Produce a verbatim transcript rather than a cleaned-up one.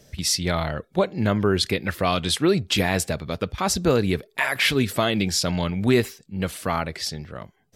P C R, what numbers get nephrologists really jazzed up about the possibility of actually finding someone with nephrotic syndrome?